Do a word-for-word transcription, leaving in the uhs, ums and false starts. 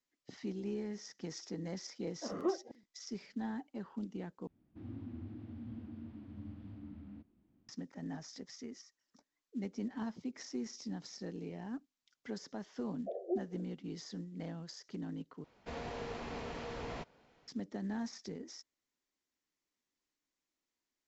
φιλίες και στενές σχέσεις συχνά έχουν διακοπεί μετανάστευσης. Με την άφιξη στην Αυστραλία προσπαθούν να δημιουργήσουν νέους κοινωνικούς μετανάστες